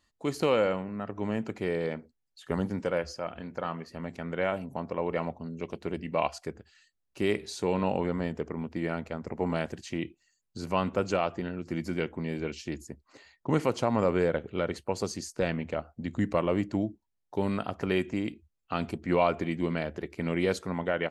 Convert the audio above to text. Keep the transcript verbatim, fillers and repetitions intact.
Questo è un argomento che sicuramente interessa entrambi, sia a me che a Andrea, in quanto lavoriamo con giocatori di basket che sono ovviamente per motivi anche antropometrici svantaggiati nell'utilizzo di alcuni esercizi. Come facciamo ad avere la risposta sistemica di cui parlavi tu con atleti anche più alti di due metri, che non riescono magari a